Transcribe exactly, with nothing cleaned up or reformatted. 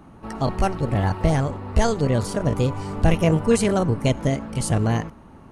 El port donarà pèl, pèl duré el sabater perquè em cusi la boqueta que se m'ha